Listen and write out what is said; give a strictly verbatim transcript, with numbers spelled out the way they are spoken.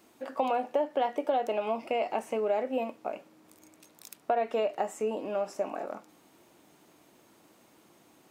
Como esto es plástico, la tenemos que asegurar bien hoy, para que así no se mueva.